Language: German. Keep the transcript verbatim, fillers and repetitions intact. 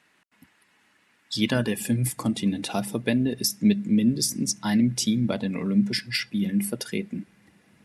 Jeder der fünf Kontinentalverbände ist mit mindestens einem Team bei den Olympischen Spielen vertreten.